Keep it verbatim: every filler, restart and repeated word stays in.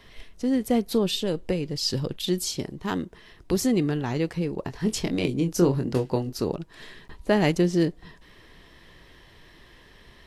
就是在做设备的时候之前，他们不是你们来就可以玩，他前面已经做很多工作了。再来就是